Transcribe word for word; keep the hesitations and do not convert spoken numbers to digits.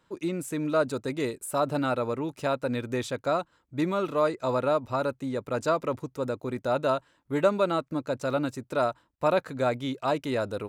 ಇನ್ ಸಿಮ್ಲಾ ಜೊತೆಗೆ ಸಾಧನಾರವರು ಖ್ಯಾತ ನಿರ್ದೇಶಕ ಬಿಮಲ್ ರಾಯ್ ಅವರ ಭಾರತೀಯ ಪ್ರಜಾಪ್ರಭುತ್ವದ ಕುರಿತಾದ ವಿಡಂಬನಾತ್ಮಕ ಚಲನಚಿತ್ರ ಪರಖ್ಗಾಗಿ ಆಯ್ಕೆಯಾದರು.